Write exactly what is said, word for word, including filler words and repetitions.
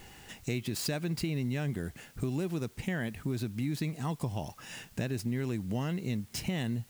ages seventeen and younger, who live with a parent who is abusing alcohol. That is nearly one in ten